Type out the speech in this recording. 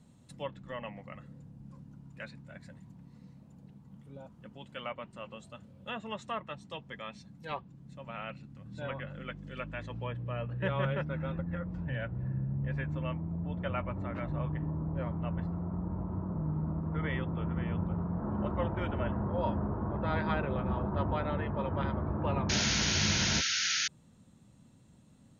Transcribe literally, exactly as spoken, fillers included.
Sport Chrono mukana, käsittääkseni. Kyllä. Ja putken läpät saa tosta. No, sulla on start and stoppi kanssa. Joo. Se on vähän ärsyttävä. Sullakin yllä, yllättäen se on pois päältä. Joo, ei sitä kannata käyttää. Ja, ja sit sulla on putken läpät saa kanssa auki. Joo. Napista. Hyviä juttuja, hyviä juttuja. Ootko ollut tyytyväinen? Oo. No, tää on ihan erilainen auto. Tää painaa niin paljon vähemmän kuin painaa.